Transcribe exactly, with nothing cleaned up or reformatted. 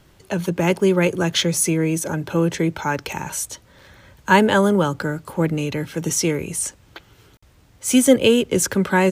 of the Bagley Wright Lecture Series on Poetry podcast. I'm Ellen Welker, coordinator for the series. Season eight is comprised